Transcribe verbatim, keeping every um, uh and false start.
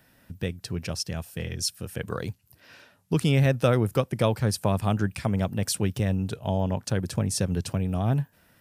Beg to adjust our fares for February. Looking ahead, though, we've got the Gold Coast five hundred coming up next weekend on October twenty-seventh to twenty-ninth.